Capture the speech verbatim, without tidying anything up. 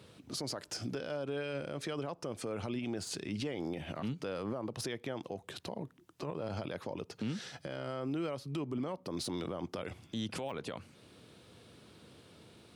som sagt, det är en fjäder i hatten för Halimis gäng att mm. vända på steken och ta, ta det här härliga kvalet. Mm. Eh, nu är det alltså dubbelmöten som väntar. I kvalet, ja.